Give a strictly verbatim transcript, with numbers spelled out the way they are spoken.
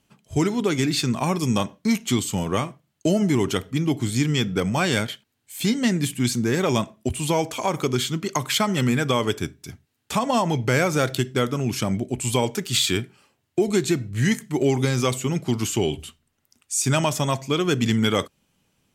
Hollywood'a gelişinin ardından üç yıl sonra on bir Ocak bin dokuz yüz yirmi yedide Mayer, film endüstrisinde yer alan otuz altı arkadaşını bir akşam yemeğine davet etti. Tamamı beyaz erkeklerden oluşan bu otuz altı kişi o gece büyük bir organizasyonun kurucusu oldu. Sinema sanatları ve bilimleri